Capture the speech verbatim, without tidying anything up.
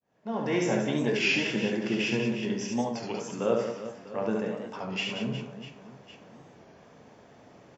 Nowadays, I think the shift in education is more towards love rather than punishment.